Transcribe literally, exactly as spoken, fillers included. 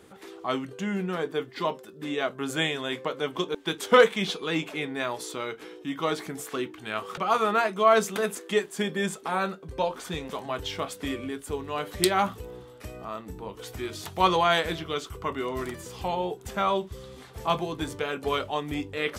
I do know they've dropped the uh, Brazilian league, but they've got the, the Turkish league in now, so you guys can sleep now. But other than that, guys, let's get to this unboxing. Got my trusty little knife here. Unbox this. By the way, as you guys could probably already tell, I bought this bad boy on the X